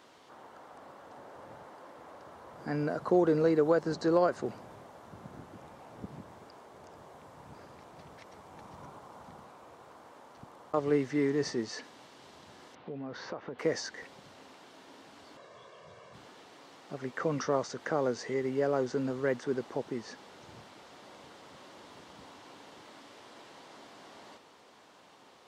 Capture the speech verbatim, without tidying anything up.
and accordingly the weather's delightful. Lovely view this is, almost Suffolk-esque. Lovely contrast of colours here, the yellows and the reds with the poppies.